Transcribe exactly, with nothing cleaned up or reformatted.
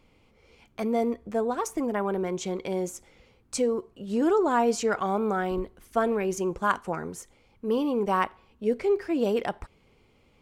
And then the last thing that I want to mention is to utilize your online fundraising platforms, meaning that you can create a